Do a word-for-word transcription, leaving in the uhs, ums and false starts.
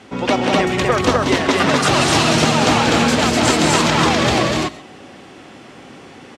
Hold up, hold up, hold up. Yeah, yeah.